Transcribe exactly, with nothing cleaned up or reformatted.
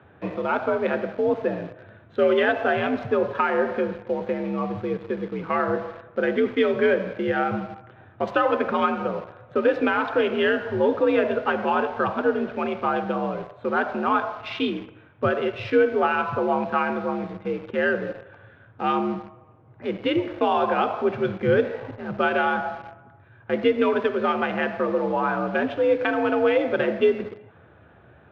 So that's why we had to pole sand. So yes, I am still tired because pole sanding obviously is physically hard, but I do feel good. The um, I'll start with the cons though. So this mask right here, locally I, just, I bought it for one hundred twenty-five dollars. So that's not cheap, but it should last a long time as long as you take care of it. Um, it didn't fog up, which was good, but uh, I did notice it was on my head for a little while. Eventually it kind of went away, but I did